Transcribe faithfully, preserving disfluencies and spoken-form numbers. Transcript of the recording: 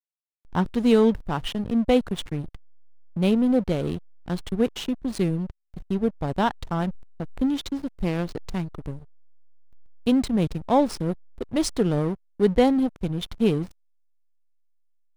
after the old fashion in Baker Street, naming a day as to which she presumed that he would by that time have finished his affairs at Tankerville, intimating also that Mister Lowe would then have finished his.